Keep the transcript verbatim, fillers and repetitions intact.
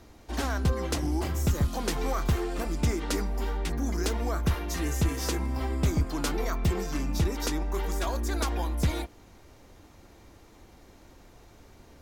Can me woo, say come me one. Let me get them. The boo remwa. Chile say shim. Hey, puna me a penny in chile chile. Kukusa otina bonti.